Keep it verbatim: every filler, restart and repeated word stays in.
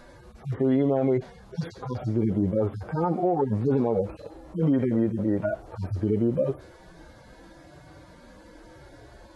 So email me possibility buzz dot com or visit my website w w w dot possibility buzz dot com.